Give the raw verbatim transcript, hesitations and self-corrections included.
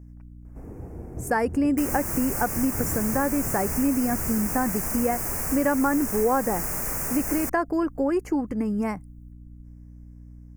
साइकलें दी हट्टी अपनी पसंदा दे साइकलें दियां कीमतां दिक्खियै मेरा मन बौहा दा ऐ। विक्रेता कोल कोई छूट नेईं ऐ।